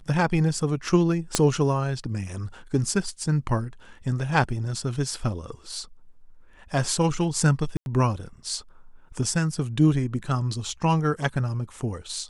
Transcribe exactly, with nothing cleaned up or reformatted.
The happiness of a truly socialized man consists in part in the happiness of his fellows. As social sympathy broadens, the sense of duty becomes a stronger economic force.